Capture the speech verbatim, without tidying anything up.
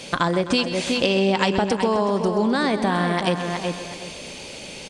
aldetik, aipatuko duguna eta